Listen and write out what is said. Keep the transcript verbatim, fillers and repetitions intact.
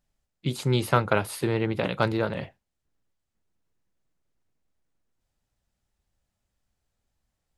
いち、に、さんから進めるみたいな感じだね。